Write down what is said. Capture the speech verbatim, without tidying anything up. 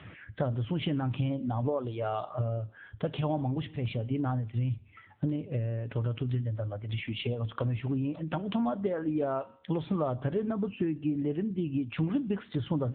자, 또 손신 난게 나버려야 어, 다 개와 망고시 패셔디 나네들이 아니 에 도다 투진된다 라디 슈시에 가서 가면 쉬고 이 당토마델이야 로슬라 다른 나부츠기 레른디기 중립 빅스 손다